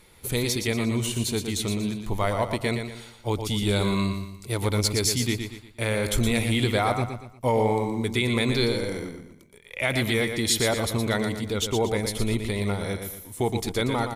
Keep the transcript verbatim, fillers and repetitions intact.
fase igen, og nu synes jeg, at de er sådan lidt på vej op igen, og de, øhm, ja, hvordan skal jeg sige det, øh, turnerer hele verden, og med det en mente øh, er det virkelig svært også nogle gange i de der store bands turnéplaner at få dem til Danmark,